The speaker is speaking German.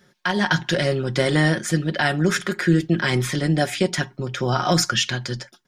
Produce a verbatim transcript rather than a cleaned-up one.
Alle aktuellen Modelle sind mit einem luftgekühlten Einzylinder-Viertaktmotor ausgestattet.